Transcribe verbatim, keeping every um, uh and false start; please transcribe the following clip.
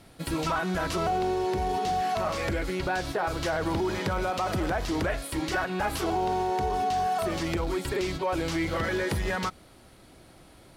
To man a do. Every bad job guy ruling all about you like you bet Sudan a so. Say we always stay ballin', we gon' really see him.